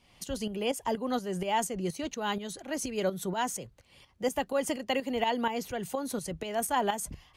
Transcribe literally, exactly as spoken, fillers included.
maestros de inglés, algunos desde hace dieciocho años, recibieron su base. Destacó el secretario general maestro Alfonso Cepeda Salas